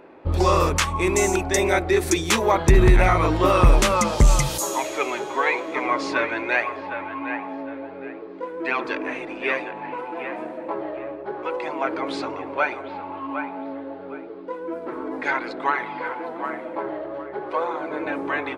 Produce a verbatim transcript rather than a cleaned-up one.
Plug, and anything I did for you, I did it out of love. I'm feeling great in my seven eight, Delta eighty-eight, looking like I'm selling weight. God is great, fine in that brandy.